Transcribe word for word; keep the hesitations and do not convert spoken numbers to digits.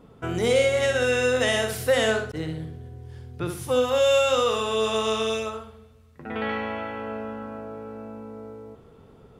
I never have felt it before.